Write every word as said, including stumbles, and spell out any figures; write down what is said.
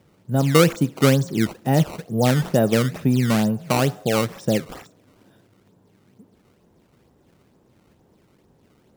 Number sequence is S one seven three nine five four six.